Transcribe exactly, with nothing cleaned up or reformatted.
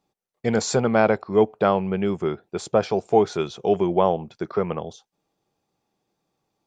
In a cinematic rope-down maneuver, the Special Forces overwhelmed the criminals.